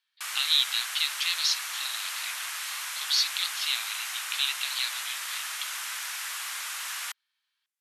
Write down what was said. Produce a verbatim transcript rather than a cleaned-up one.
Aida piangeva senza lacrime, con singhiozzi aridi che le tagliavano il petto.